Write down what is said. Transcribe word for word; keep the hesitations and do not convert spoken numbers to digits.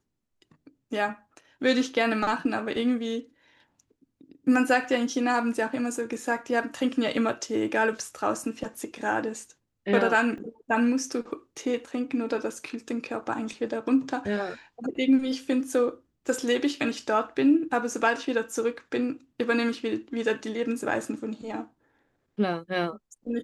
Ja, würde ich gerne machen, aber irgendwie, man sagt ja, in China haben sie auch immer so gesagt, die haben, trinken ja immer Tee, egal ob es draußen vierzig Grad ist. Oder Ja, dann, dann musst du Tee trinken oder das kühlt den Körper eigentlich wieder runter. ja, Aber irgendwie, ich finde so, das lebe ich, wenn ich dort bin, aber sobald ich wieder zurück bin, übernehme ich wi- wieder die Lebensweisen von hier. klar, ja.